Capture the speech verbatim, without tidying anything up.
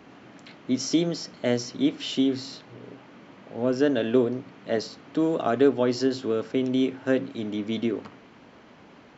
IT seems as if she's wasn't alone as two other voices were faintly heard in the video